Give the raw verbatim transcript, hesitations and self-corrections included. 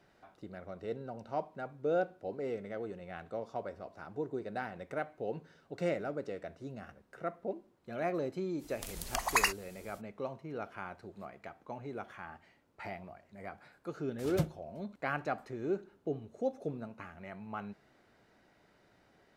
ทีมงานคอนเทนต์น้องท็อปนะเบิร์ดผมเองนะครับก็อยู่ในงานก็เข้าไปสอบถามพูดคุยกันได้นะครับผมโอเคแล้วไปเจอกันที่งานครับผมอย่างแรกเลยที่จะเห็นชัดเจนเลยนะครับในกล้องที่ราคาถูกหน่อยกับกล้องที่ราคาแพงหน่อยนะครับก็คือในเรื่องของการจับถือปุ่มควบคุมต่างๆเนี่ยมัน